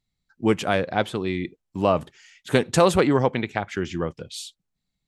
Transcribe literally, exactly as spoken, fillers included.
which I absolutely loved. So tell us what you were hoping to capture as you wrote this.